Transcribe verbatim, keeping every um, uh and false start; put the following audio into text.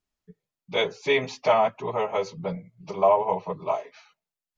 The same star to her husband, the love of her life.